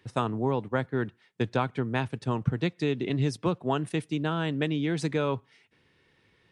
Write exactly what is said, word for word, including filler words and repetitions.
marathon world record that Doctor Maffetone predicted in his book one fifty-nine many years ago.